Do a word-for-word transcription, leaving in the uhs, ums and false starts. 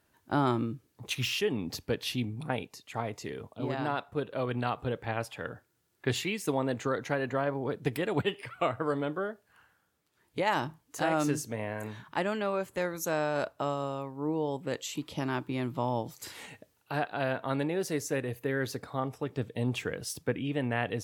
Um, she shouldn't, but she might try to. I yeah. would not put. I would not put it past her because she's the one that dr- tried to drive away the getaway car. Remember? Yeah, Texas um, man. I don't know if there's a a rule that she cannot be involved. I, I, on the news, they said if there is a conflict of interest, but even that is